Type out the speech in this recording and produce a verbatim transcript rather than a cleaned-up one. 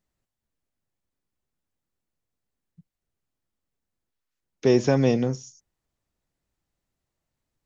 Pesa menos.